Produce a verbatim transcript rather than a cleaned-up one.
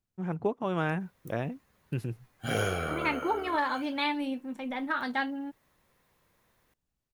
Hàn Quốc thôi mà đấy. Hàn Quốc nhưng mà ở Việt Nam thì phải dẫn họ cho